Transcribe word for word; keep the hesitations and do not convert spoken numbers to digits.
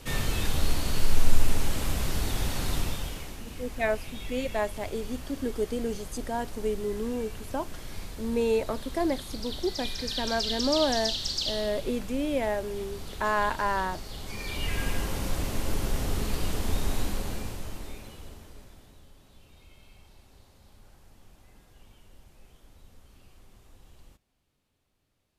Donc, un souper, bah, ça évite tout le côté logistique, à trouver une nounou et tout ça. Mais en tout cas, merci beaucoup parce que ça m'a vraiment euh, euh, aidé euh, à... à